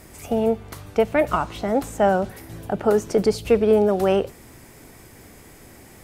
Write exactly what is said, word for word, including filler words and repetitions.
Seen different options, so opposed to distributing the weight